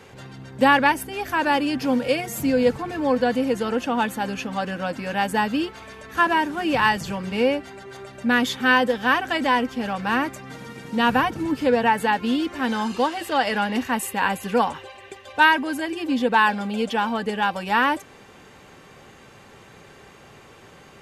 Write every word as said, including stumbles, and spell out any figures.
در بسته خبری جمعه سی و یکم مرداد هزار و چهارصد و چهار رادیو رضوی خبرهایی از جمله مشهد غرق در کرامت، نود موکب رضوی پناهگاه زائران خسته از راه، برگزاری ویژه برنامه جهاد روایت،